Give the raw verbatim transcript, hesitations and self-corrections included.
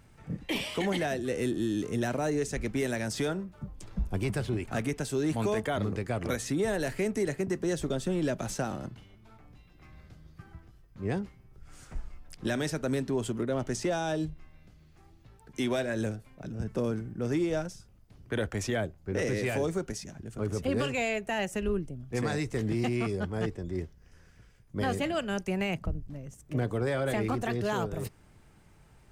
¿Cómo es la, la, la, la radio esa que piden la canción? Aquí está su disco. Aquí está su disco. Monte Carlo. Monte Carlo. Recibían a la gente y la gente pedía su canción y la pasaban. ¿Mirá? La Mesa también tuvo su programa especial. Igual a los, a los de todos los días. Pero especial. Pero eh, especial. Fue, hoy fue especial. Hoy fue hoy especial. Sí, porque está, es el último. Es sí. más distendido, es más distendido. Me, no, si algo no tiene... Es, es, me acordé ahora se que han contracturado, pero...